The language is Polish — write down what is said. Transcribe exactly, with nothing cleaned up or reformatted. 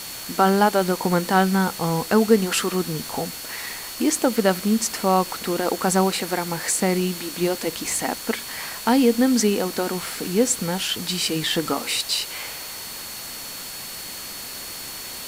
Ballada dokumentalna o Eugeniuszu Rudniku. Jest to wydawnictwo, które ukazało się w ramach serii Biblioteki Sepr, a jednym z jej autorów jest nasz dzisiejszy gość.